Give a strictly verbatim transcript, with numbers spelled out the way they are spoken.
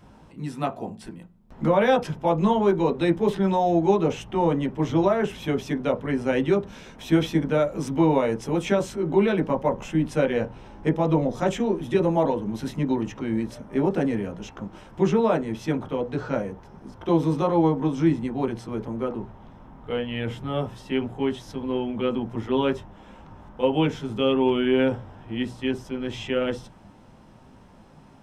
незнакомцами. Говорят, под Новый год, да и после Нового года, что не пожелаешь, все всегда произойдет, все всегда сбывается. Вот сейчас гуляли по парку Швейцария и подумал, хочу с Дедом Морозом и со Снегурочкой увидеться. И вот они рядышком. Пожелания всем, кто отдыхает, кто за здоровый образ жизни борется в этом году. Конечно, всем хочется в Новом году пожелать побольше здоровья, естественно, счастья.